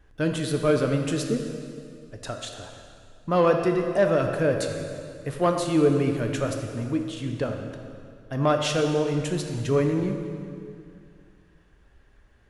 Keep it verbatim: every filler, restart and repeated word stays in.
Don't you suppose I'm interested? I touched her. Moa, did it ever occur to you, if once you and Miko trusted me, which you don't, I might show more interest in joining you?